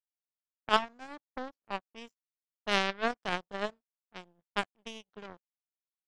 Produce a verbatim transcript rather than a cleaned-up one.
Towner Post Office, Farrer Garden and Hartley Grove.